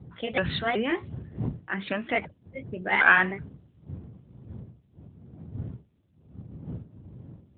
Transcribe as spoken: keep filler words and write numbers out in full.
كده شوية عشان تبقى أعلى.